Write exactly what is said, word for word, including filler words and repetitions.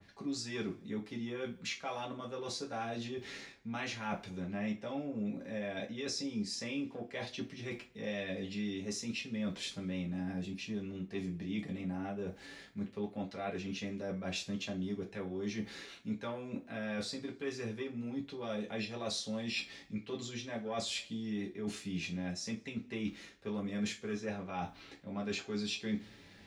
cruzeiro e eu queria escalar numa velocidade mais rápida, né? Então, é, e assim, sem qualquer tipo de, é, de ressentimentos também, né? A gente não teve briga nem nada, muito pelo contrário, a gente ainda é bastante amigo até hoje. Então, é, eu sempre preservei muito a, as relações em todos os negócios que eu fiz, né? Sempre tentei, pelo menos, preservar. É uma das coisas que eu